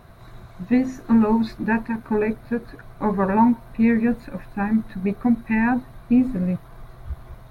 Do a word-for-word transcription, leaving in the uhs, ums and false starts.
This allows data collected over long periods of time to be compared easily.